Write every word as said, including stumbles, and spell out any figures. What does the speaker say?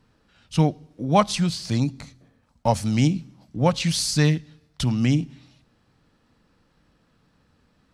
So what you think of me, what you say to me,